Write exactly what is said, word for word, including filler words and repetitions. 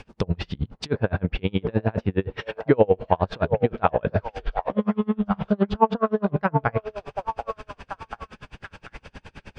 东西，就可能很便宜，但是它其实又划算又大碗的。嗯，可能超商那种蛋白，